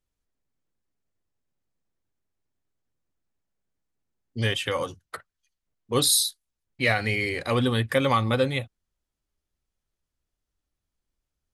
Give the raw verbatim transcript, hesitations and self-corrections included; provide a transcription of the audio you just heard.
ماشي اقول. بص، يعني قبل ما نتكلم عن مدني.